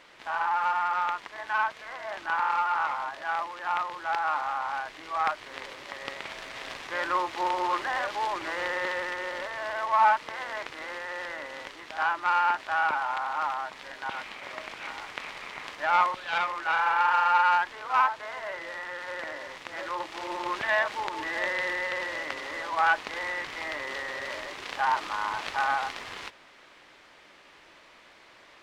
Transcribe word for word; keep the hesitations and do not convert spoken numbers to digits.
Tamata